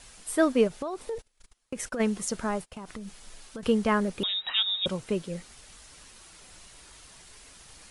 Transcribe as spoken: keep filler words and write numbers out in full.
Sylvia Fulton? Exclaimed the surprised captain, looking down at the little figure.